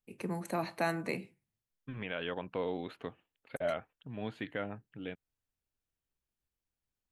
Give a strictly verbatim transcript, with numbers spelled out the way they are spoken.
eh, que me gusta bastante. Mira, yo con todo gusto. O sea, música,